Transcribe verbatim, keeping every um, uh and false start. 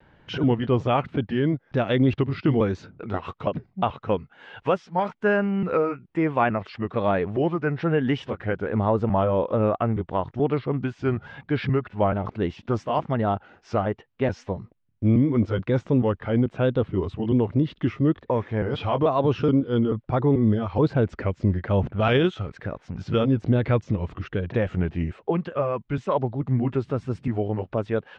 immer wieder sagt, für den, der eigentlich der Bestimmer ist. Ach komm, ach komm. Was macht denn äh, die Weihnachtsschmückerei? Wurde denn schon eine Lichterkette im Hause Meier äh, angebracht? Wurde schon ein bisschen geschmückt weihnachtlich? Das darf man ja seit gestern. Und seit gestern war keine Zeit dafür. Es wurde noch nicht geschmückt. Okay. Ich habe aber schon eine Packung mehr Haushaltskerzen gekauft, weil Haushaltskerzen. Es werden jetzt mehr Kerzen aufgestellt. Definitiv. Und äh, bist du aber guten Mutes, dass das die Woche noch passiert?